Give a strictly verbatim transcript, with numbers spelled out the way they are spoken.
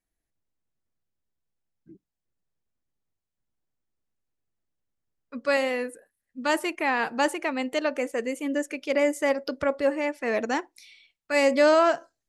Pues básica, básicamente lo que estás diciendo es que quieres ser tu propio jefe, ¿verdad? Pues yo